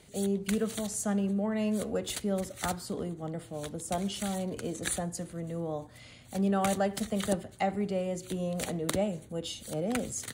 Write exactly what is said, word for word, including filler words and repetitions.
A beautiful sunny morning, which feels absolutely wonderful. The sunshine is a sense of renewal. And you know, I'd like to think of every day as being a new day, which it is.